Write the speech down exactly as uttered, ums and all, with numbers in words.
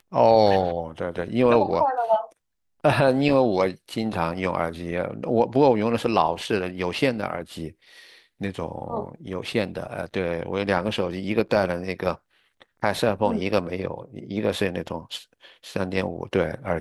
哦，对对，因为这么我 快乐吗？因为我经常用耳机，我不过我用的是老式的有线的耳机，那种嗯有线的。呃，对，我有两个手机，一个带了那个 iPhone，嗯一个没有，一个是那种三点五对耳